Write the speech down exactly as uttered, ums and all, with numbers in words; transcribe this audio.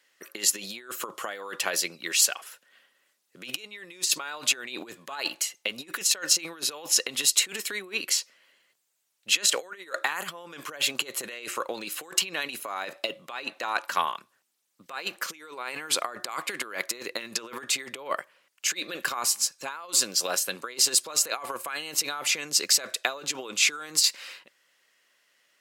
is the year for prioritizing yourself. Begin your new smile journey with Byte, and you could start seeing results in just two to three weeks. Just order your at-home impression kit today for only fourteen ninety-five dollars at byte dot com. Byte clear liners are doctor-directed and delivered to your door. Treatment costs thousands less than braces, plus they offer financing options, accept eligible insurance,